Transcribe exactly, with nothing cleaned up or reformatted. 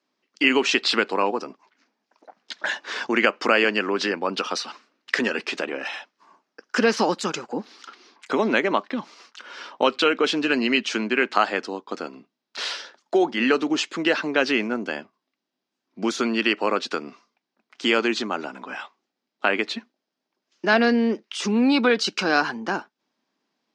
일곱 시에 집에 돌아오거든. 우리가 브라이언이 로지에 먼저 가서 그녀를 기다려야 해. 그래서 어쩌려고? 그건 내게 맡겨. 어쩔 것인지는 이미 준비를 다 해두었거든. 꼭 일러두고 싶은 게 한 가지 있는데 무슨 일이 벌어지든 끼어들지 말라는 거야. 알겠지? 나는 중립을 지켜야 한다.